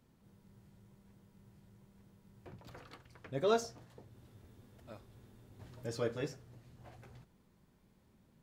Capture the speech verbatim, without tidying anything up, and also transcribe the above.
Nicholas? Oh. This way, please.